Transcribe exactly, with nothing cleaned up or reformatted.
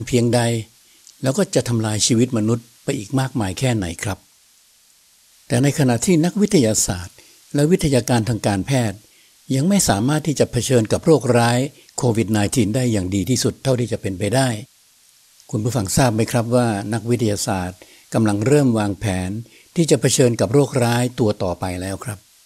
เพียงใดแล้วก็จะทำลายชีวิตมนุษย์ไปอีกมากมายแค่ไหนครับแต่ในขณะที่นักวิทยาศาสตร์และวิทยาการทางการแพทย์ยังไม่สามารถที่จะเผชิญกับโรคร้ายโควิด สิบเก้า ได้อย่างดีที่สุดเท่าที่จะเป็นไปได้คุณผู้ฟังทราบไหมครับว่านักวิทยาศาสตร์กำลังเริ่มวางแผนที่จะเผชิญกับโรคร้ายตัวต่อไปแล้วครับ